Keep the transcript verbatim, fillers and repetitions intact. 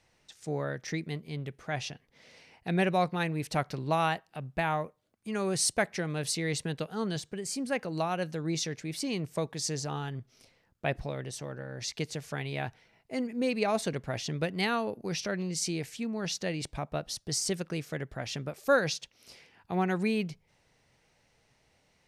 for treatment in depression. At Metabolic Mind, we've talked a lot about, you know, a spectrum of serious mental illness, but it seems like a lot of the research we've seen focuses on bipolar disorder, schizophrenia, and maybe also depression. But now we're starting to see a few more studies pop up specifically for depression. But first, I want to read